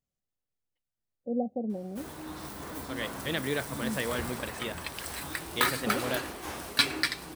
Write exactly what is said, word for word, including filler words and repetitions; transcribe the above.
Es la Fermen, ¿no? Ok, hay una película japonesa igual muy parecida, que ella se enamora